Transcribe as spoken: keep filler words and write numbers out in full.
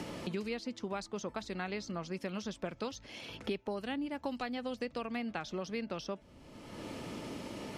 Lluvias y chubascos ocasionales, nos dicen los expertos, que podrán ir acompañados de tormentas. Los vientos